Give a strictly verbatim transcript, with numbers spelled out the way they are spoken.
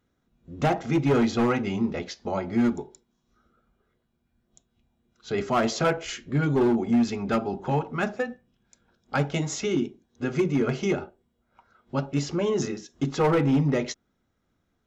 that video is already indexed by Google. So if I search Google using double quote method, I can see the video here. What this means is it's already indexed.